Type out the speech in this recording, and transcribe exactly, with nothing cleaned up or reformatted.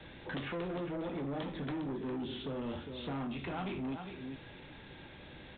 control over what you want to do with those uh, sounds. You can have it in